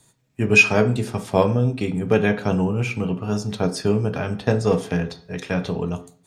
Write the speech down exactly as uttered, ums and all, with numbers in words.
Wir beschreiben die Verformung gegenüber der kanonischen Repräsentation mit einem Tensorfeld, erklärte Ulla.